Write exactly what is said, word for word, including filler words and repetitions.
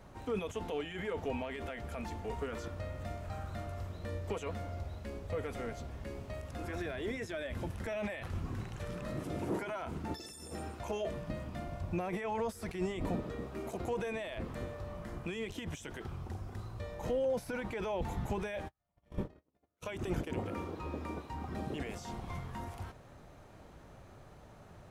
プーのちょっと指をこう曲げた感じ、こうこういう感じ、こうでしょ、こういう感じ、こういう感じ。難しいな。イメージはね、こっからね、こっからこう投げ下ろすときに こ, ここでね縫い目キープしとく。こうするけどここで回転かけるみたいなイメージ。